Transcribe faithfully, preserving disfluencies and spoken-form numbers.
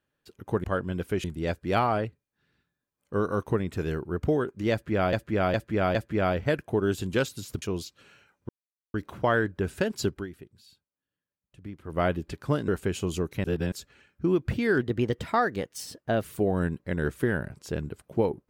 according to department officials, the F B I, or, or according to the report, the F B I, F B I, F B I, F B I headquarters and justice officials required defensive briefings to be provided to Clinton officials or candidates who appeared to be the targets of foreign interference, end of quote.